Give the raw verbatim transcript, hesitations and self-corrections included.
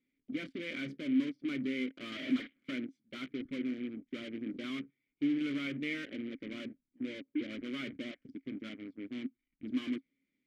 Yesterday, I spent most of my day uh, at my friend's doctor appointment when he was driving him down. He needed a ride there and like a ride, well, yeah, like a ride back because he couldn't drive on his way home. His mom was